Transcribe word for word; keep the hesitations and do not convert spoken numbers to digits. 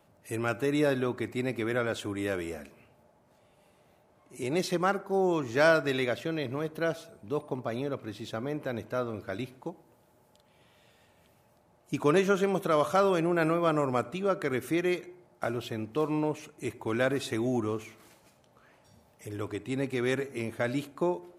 en materia de lo que tiene que ver a la seguridad vial. En ese marco, ya delegaciones nuestras, dos compañeros precisamente, han estado en Jalisco, y con ellos hemos trabajado en una nueva normativa que refiere a los entornos escolares seguros, en lo que tiene que ver en Jalisco